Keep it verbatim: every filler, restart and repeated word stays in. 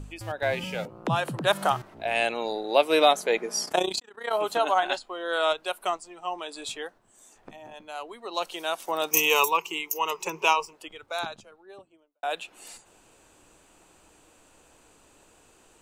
Two Smart Guys show. Live from DEF CON. And lovely Las Vegas. And you see the Rio Hotel behind us, where uh, DEF CON's new home is this year. And uh, we were lucky enough, one of the uh, lucky one of ten thousand, to get a badge, a real human badge.